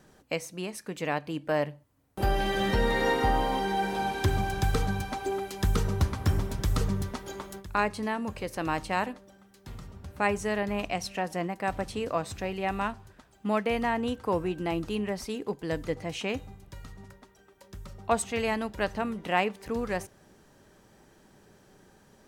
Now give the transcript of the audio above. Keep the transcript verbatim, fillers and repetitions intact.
S B S Gujarati પર. આજના મુખ્ય સમાચાર. ફાઇઝર અને એસ્ટ્રાઝેનેકા પછી ઓસ્ટ્રેલિયામાં મોડેનાની કોવિડ નાઇન્ટીન રસી ઉપલબ્ધ થશે. ઓસ્ટ્રેલિયાનું પ્રથમ ડ્રાઈવ થ્રુ રસી